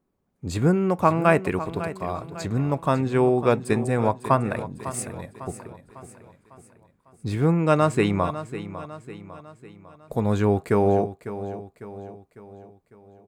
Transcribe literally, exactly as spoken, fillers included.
自分の考えてることとか、自分の感情が全然わかんないんですよね、僕。自分がなぜ今、この状況を